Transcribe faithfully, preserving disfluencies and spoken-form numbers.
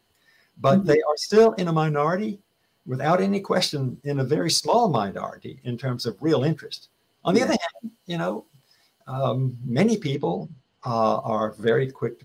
But mm-hmm. they are still in a minority, without any question, in a very small minority in terms of real interest. On the yeah. other hand, you know, um, many people uh, are very quick to